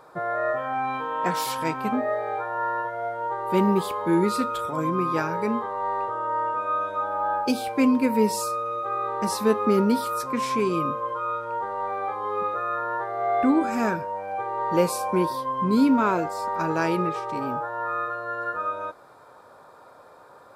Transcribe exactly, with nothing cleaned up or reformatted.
erschrecken, wenn mich böse Träume jagen? Ich bin gewiss, es wird mir nichts geschehen. Du, Herr, lässt mich niemals alleine stehen.